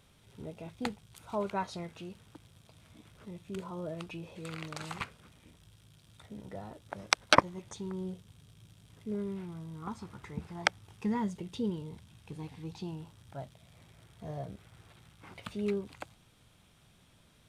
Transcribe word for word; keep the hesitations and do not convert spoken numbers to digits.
And I got a few holographic energy. And a few holo energy here and there. And I got the, the Victini. No, no, no, no, also for trade, because that has Victini in it. Because I like Victini. But, um, a few